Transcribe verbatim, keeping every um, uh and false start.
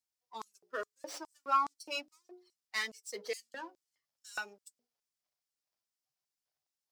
on the purpose of the roundtable and its agenda. Um,